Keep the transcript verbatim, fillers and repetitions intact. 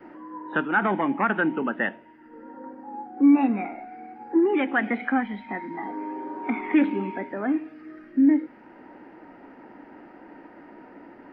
S'adonava el bon cor d'en Tomaset. Nena, mira quantes coses t'ha donat. Fes-li un petó, eh? No...